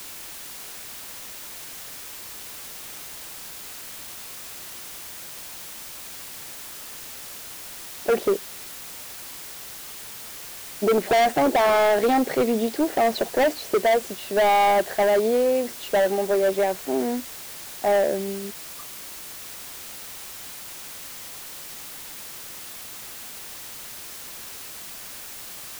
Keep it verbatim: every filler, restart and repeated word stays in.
Ok. Donc pour l'instant, t'as rien de prévu du tout, enfin, sur place, tu sais pas si tu vas travailler, ou si tu vas vraiment voyager à fond. Euh...